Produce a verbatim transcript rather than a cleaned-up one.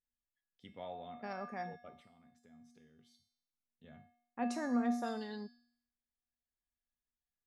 Keep all on oh, okay. all electronics downstairs. Yeah. I turned my phone in